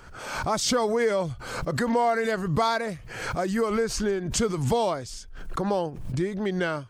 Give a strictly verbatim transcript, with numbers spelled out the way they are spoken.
I sure will. Uh, good morning, everybody. Uh, you are listening to The Voice. Come on, dig me now.